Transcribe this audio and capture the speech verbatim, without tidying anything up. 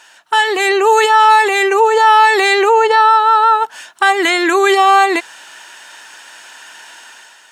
Alléluia, Alléluia, Alléluia, Alléluia, Alléluia.